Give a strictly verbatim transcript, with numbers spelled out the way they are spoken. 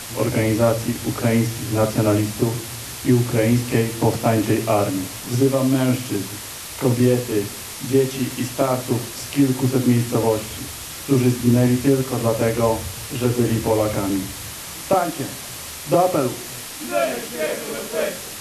organizacji ukraińskich nacjonalistów i ukraińskiej powstańczej armii. Wzywam mężczyzn, kobiety, dzieci i starców z kilkuset miejscowości, którzy zginęli tylko dlatego, że byli Polakami. Wstańcie! Do apelu!